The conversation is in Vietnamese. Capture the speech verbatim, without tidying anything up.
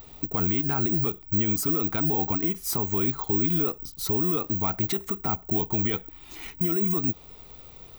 quản lý đa lĩnh vực nhưng số lượng cán bộ còn ít so với khối lượng, số lượng và tính chất phức tạp của công việc. Nhiều lĩnh vực